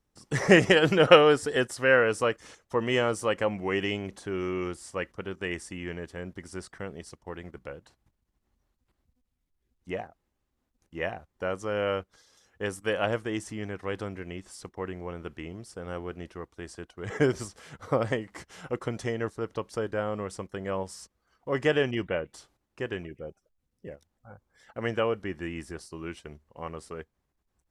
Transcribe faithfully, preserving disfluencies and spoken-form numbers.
Yeah, no, it's it's fair. It's like for me, I was like, I'm waiting to s- like put the A C unit in because it's currently supporting the bed. Yeah, yeah, that's a is the I have the A C unit right underneath supporting one of the beams, and I would need to replace it with like a container flipped upside down or something else, or get a new bed. Get a new bed. Yeah, I I mean that would be the easiest solution, honestly.